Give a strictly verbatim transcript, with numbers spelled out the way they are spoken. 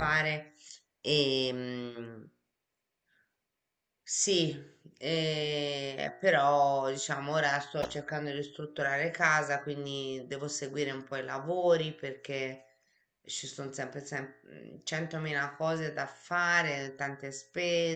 fare e mm, sì, eh, però diciamo ora sto cercando di ristrutturare casa, quindi devo seguire un po' i lavori perché ci sono sempre, sempre centomila cose da fare, tante spese.